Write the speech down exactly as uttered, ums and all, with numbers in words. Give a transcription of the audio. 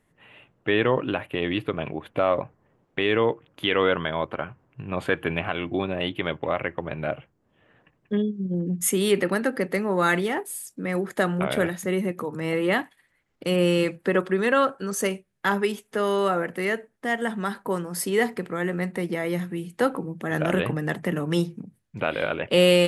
pero las que he visto me han gustado. Pero quiero verme otra. No sé, ¿tenés alguna ahí que me puedas recomendar? Mm, sí, te cuento que tengo varias. Me gustan A mucho ver. las series de comedia. Eh, pero primero, no sé, has visto, a ver, te voy a dar las más conocidas que probablemente ya hayas visto, como para no Dale, recomendarte lo mismo. dale, dale.